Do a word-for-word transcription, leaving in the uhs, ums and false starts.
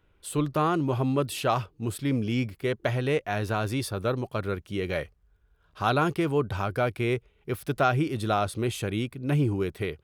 سلطان محمد شاہ مسلم league کے پہلے اعزازی صدر مقرر کیے گئے، حالانکہ وہ ڈھاکہ کے افتتاحی اجلاس میں شریک نہیں ہوئے تھے۔